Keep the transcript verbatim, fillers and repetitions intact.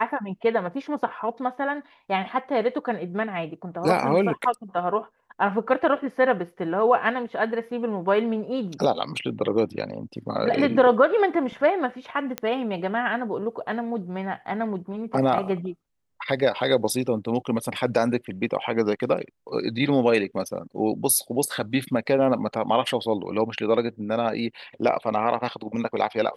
عارفه من كده مفيش مصحات مثلا؟ يعني حتى يا ريته كان ادمان عادي، كنت هروح لا هقول لك. المصحه، كنت هروح. انا فكرت اروح للثيرابيست، اللي هو انا مش قادره اسيب الموبايل من ايدي. لا لا مش للدرجه دي يعني انت مع لا ال... للدرجه دي؟ ما انت مش فاهم، مفيش حد فاهم يا جماعه، انا بقول لكم انا مدمنه، انا مدمنه الحاجه انا دي. حاجه حاجه بسيطه، انت ممكن مثلا حد عندك في البيت او حاجه زي كده، اديله موبايلك مثلا وبص بص خبيه في مكان انا ما تع- ما اعرفش اوصل له، اللي هو مش لدرجه ان انا ايه، لا فانا هعرف اخده منك بالعافيه، لا